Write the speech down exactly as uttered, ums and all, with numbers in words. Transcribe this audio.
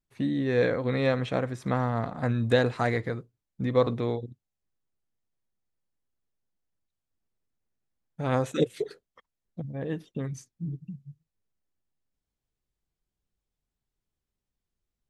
في اغنيه مش عارف اسمها اندال حاجه كده، دي برضو. هسافر. ماشي.